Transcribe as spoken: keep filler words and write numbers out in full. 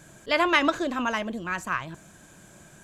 แล้วทำไมเมื่อคืนทำอะไรมันถึงมาสายคะ